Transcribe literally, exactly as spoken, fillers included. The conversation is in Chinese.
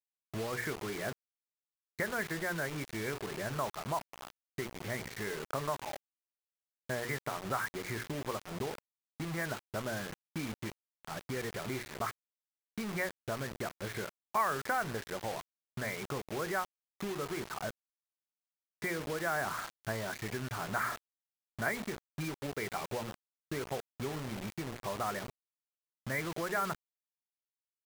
我是鬼言。前段时间呢，一直鬼言闹感冒，这几天也是刚刚好，呃，这嗓子啊也是舒服了很多。今天呢，咱们继续啊，接着讲历史吧。今天咱们讲的是二战的时候啊，哪个国家输得最惨？这个国家呀，哎呀，是真惨呐！男性几乎被打光了，最后由女性挑大梁。哪个国家呢？